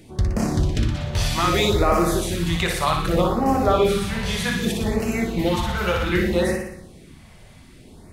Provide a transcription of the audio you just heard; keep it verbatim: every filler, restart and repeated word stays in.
मैं भी lab assistant जी के साथ खड़ा हूँ और लैब असिस्टेंट जी से पूछते हैं कि most of the relevant test